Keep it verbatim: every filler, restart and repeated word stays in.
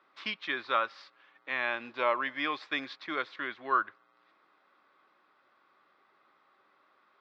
teaches us and uh, reveals things to us through His Word.